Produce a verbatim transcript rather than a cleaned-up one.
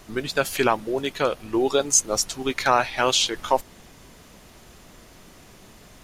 Münchner Philharmoniker Lorenz Nasturica Herschel-Koff